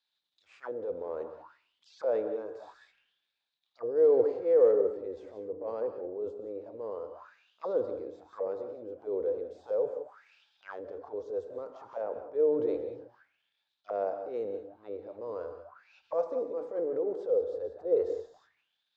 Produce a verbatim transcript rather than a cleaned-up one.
a friend of mine, saying that a real hero of his from the Bible was Nehemiah. I don't think it was surprising. He was a builder himself. And of course, there's much about building uh, in Nehemiah. I think my friend would also have said this,